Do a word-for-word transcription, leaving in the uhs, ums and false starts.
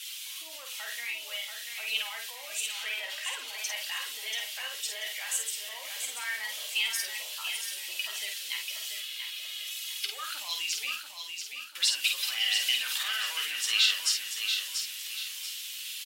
who we're partnering with, or, you know, our goal is to create a kind of multifaceted approach that addresses both environmental and social causes because they're connected. The work of all these people, all these people, percent of the planet, and their partner organizations